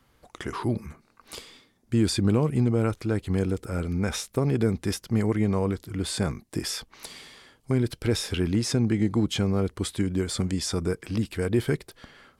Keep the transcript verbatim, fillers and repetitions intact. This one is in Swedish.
Okklusion. Biosimilar innebär att läkemedlet är nästan identiskt med originalet Lucentis. Och enligt pressreleasen bygger godkännandet på studier som visade likvärdig effekt